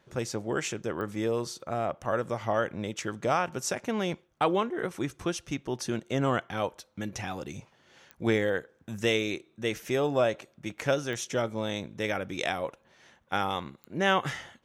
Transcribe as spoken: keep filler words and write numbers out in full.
place of worship that reveals uh, part of the heart and nature of God. But secondly, I wonder if we've pushed people to an in or out mentality where they they feel like because they're struggling, they got to be out. Um, now,